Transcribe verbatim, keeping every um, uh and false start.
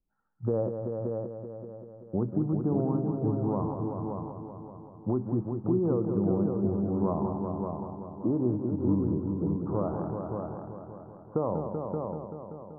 that what you were doing was wrong. What you're still doing is wrong. It is rooted in pride. So,